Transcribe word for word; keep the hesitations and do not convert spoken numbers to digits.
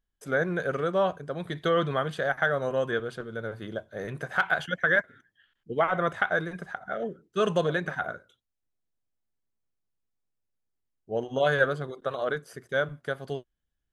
لان الرضا انت ممكن تقعد وما اعملش اي حاجه وانا راضي يا باشا باللي انا فيه، لا انت تحقق شويه حاجات، وبعد ما تحقق اللي انت تحققه ترضى باللي انت حققته. والله يا باشا كنت انا قريت في كتاب كيف